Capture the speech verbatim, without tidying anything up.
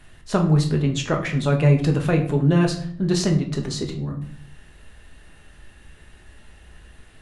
Some whispered instructions I gave to the faithful nurse and descended to the sitting room.